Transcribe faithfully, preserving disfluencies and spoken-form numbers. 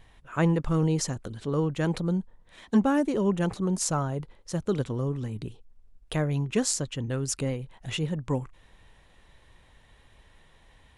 Behind the pony sat the little old gentleman, and by the old gentleman's side sat the little old lady, carrying just such a nosegay as she had brought.